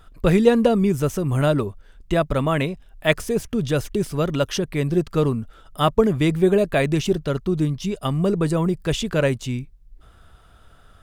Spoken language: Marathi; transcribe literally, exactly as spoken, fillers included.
पहिल्यांदा मी जसं म्हणालो त्याप्रमाणे ॲक्सेस टू जस्टीसवर लक्ष केंद्रित करून आपण वेगवेगळ्या कायदेशीर तरतुदींची अंमलबजावणी कशी करायची?